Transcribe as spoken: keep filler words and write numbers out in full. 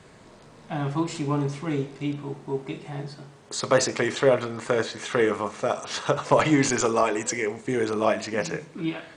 And unfortunately, one in three people will get cancer. So basically, three hundred thirty-three of, of, that, of our users are likely to get, viewers are likely to get it. Yeah.